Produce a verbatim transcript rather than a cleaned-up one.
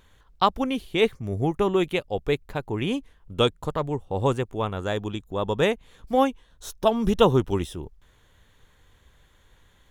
আপুনি শেষ মুহূৰ্তলৈকে অপেক্ষা কৰি দক্ষতাবোৰ সহজে পোৱা নাযায় বুলি কোৱা বাবে মই স্তম্ভিত হৈ পৰিছোঁ।